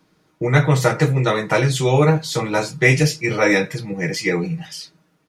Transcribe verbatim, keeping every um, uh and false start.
Una constante fundamental en su obra son las bellas y radiantes mujeres y heroínas.